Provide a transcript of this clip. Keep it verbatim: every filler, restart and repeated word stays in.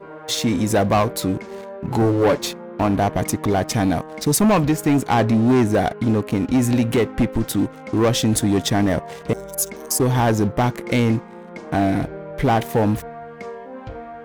she is about to go watch on that particular channel. So some of these things are the ways that you know can easily get people to rush into your channel. It also has a back end uh, platform